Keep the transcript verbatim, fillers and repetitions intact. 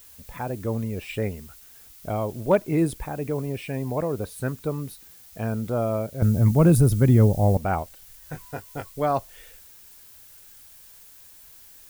Patagonia shame. Uh, what is Patagonia shame? What are the symptoms? And, uh, and, and what is this video all about? Well,